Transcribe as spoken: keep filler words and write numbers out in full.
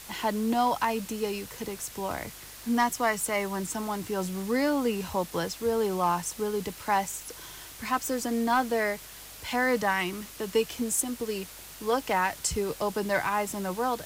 had no idea you could explore. And that's why I say when someone feels really hopeless, really lost, really depressed, perhaps there's another paradigm that they can simply look at to open their eyes in the world